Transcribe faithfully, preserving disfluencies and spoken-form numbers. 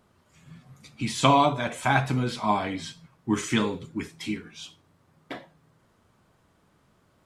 He saw that Fatima's eyes were filled with tears.